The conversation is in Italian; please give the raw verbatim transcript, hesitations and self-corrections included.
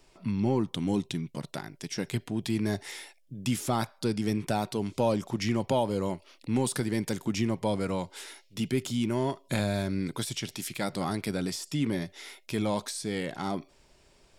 molto molto importante, cioè che Putin di fatto è diventato un po' il cugino povero, Mosca diventa il cugino povero di Pechino. Ehm, questo è certificato anche dalle stime che l'Ocse ha